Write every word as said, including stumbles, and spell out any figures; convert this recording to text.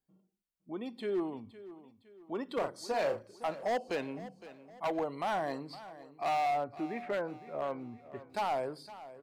We need to we need to accept and open our minds uh, to different um, styles